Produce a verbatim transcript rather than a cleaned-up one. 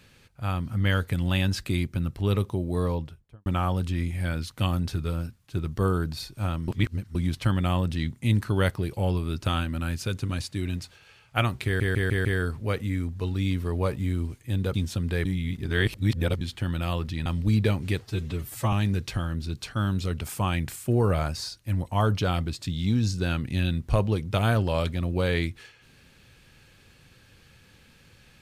um, American landscape and the political world, terminology has gone to the to the birds. Um, we'll use terminology incorrectly all of the time. And I said to my students, I don't care, care, care, care what you believe or what you end up in someday. You, we use terminology, and um, we don't get to define the terms. The terms are defined for us, and our job is to use them in public dialogue in a way